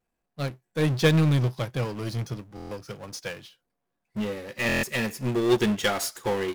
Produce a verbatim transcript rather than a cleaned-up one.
Like, they genuinely look like they were losing to the Bulldogs at one stage. Yeah, and it's, and it's more than just Corey